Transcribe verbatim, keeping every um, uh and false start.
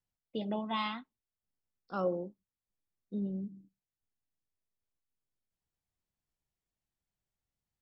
Tiền đâu ra? Ừ. Ừ.